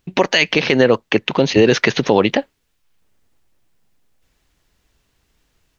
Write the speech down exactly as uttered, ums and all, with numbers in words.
importa de qué género que tú consideres que es tu favorita?